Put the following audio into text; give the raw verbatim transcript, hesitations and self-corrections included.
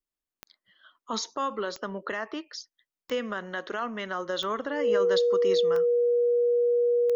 Els pobles democràtics temen naturalment el desordre i el despotisme.